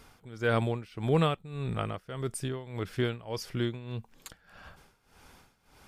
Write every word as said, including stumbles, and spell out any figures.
sehr harmonische Monaten in einer Fernbeziehung mit vielen Ausflügen.